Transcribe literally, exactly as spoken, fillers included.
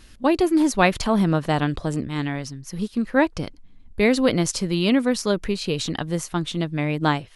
Why doesn't his wife tell him of that unpleasant mannerism so he can correct it? Bears witness to the universal appreciation of this function of married life.